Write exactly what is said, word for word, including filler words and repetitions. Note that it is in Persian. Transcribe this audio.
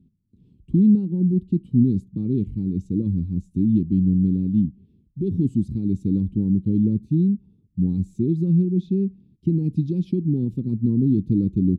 تو این مقام بود که تونست برای خلع سلاح هسته‌ای بین‌المللی به خصوص خلع سلاح تو آمریکای لاتین مؤثر ظاهر بشه که نتیجه شد موافقتنامه اطلاعات